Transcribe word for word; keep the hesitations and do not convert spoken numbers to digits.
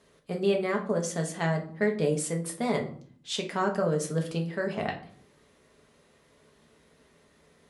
Indianapolis has had her day since then. Chicago is lifting her head.